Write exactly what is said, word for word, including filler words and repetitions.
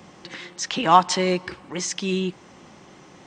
It's chaotic, risky,